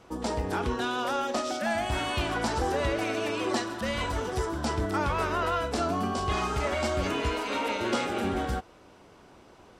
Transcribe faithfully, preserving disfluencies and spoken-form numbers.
I'm not ashamed to say that things are okay.